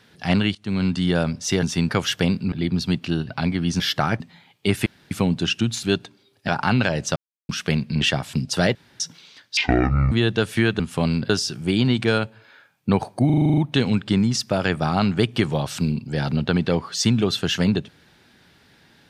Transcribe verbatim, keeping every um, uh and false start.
Einrichtungen, die ja sehr sind auf Spenden, Lebensmittel angewiesen, stark effektiver unterstützt wird, Anreize um Spenden schaffen. Zweitens sorgen wir dafür, dass weniger noch gute und genießbare Waren weggeworfen werden und damit auch sinnlos verschwendet.